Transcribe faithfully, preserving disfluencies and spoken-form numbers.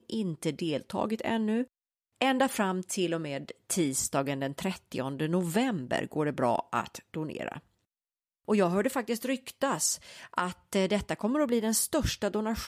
inte deltagit ännu. Ända fram till och med tisdagen den trettionde november går det bra att donera. Och jag hörde faktiskt ryktas att detta kommer att bli den största donationen